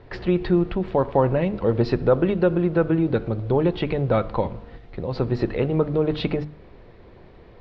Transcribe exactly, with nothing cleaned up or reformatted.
six three two, two four four nine or visit w w w dot magnolia chicken dot com. You can also visit any Magnolia Chicken